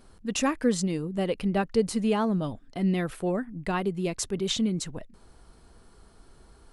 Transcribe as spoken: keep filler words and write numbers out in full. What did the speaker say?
The trackers knew that it conducted to the Alamo and therefore guided the expedition into it.